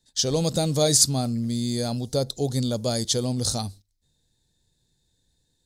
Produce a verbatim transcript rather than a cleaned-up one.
שלום מתן וייסמן מעמותת עוגן לבית, שלום לך.